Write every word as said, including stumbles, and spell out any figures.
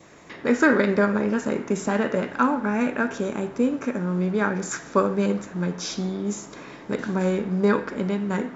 like so random like just like decided that alright okay I think uh maybe I'll just ferment my cheese like my milk and then like